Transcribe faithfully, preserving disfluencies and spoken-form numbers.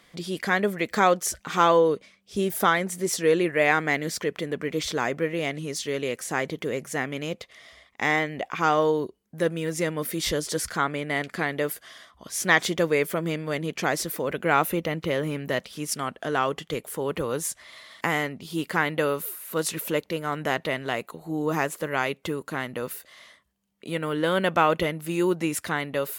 He kind of recounts how he finds this really rare manuscript in the British Library and he's really excited to examine it, and how the museum officials just come in and kind of snatch it away from him when he tries to photograph it and tell him that he's not allowed to take photos. And he kind of was reflecting on that and like, who has the right to kind of, you know, learn about and view these kind of